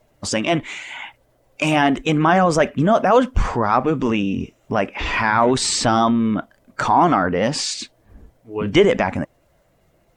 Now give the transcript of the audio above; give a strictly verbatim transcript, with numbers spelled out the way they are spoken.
thing. And and in my I was like, you know, that was probably like how some con artists would did it back in the